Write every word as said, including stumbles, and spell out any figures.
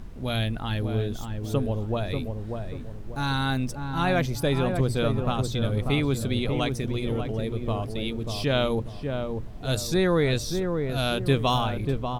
when I when was I was somewhat away. Somewhat away. And, and I actually stated on Twitter in the past, you know, if he was to be elected leader of the Labour Party, it would show a serious uh, divide